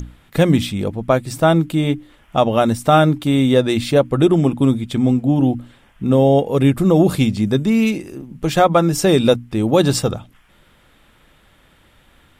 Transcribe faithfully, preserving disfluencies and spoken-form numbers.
کم شي. او په پاکستان کې، افغانستان کې یا د ایشیا په ډیرو ملکونو کې چې مونږ ګورو نو ریټونه وخیږي. د دې په شا باندې څه علت دی، وجه څه ده؟